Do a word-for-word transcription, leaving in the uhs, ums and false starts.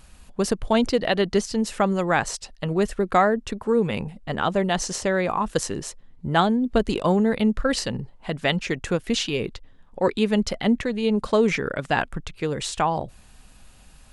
was appointed at a distance from the rest, and with regard to grooming and other necessary offices, none but the owner in person had ventured to officiate, or even to enter the enclosure of that particular stall.